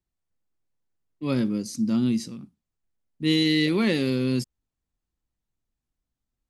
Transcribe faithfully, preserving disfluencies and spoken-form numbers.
Ouais, bah, c'est une dinguerie, ça. Mais ouais, euh,